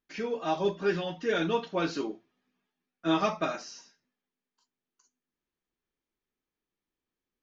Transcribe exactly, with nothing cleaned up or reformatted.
Kyo a représenté un autre oiseau, un rapace.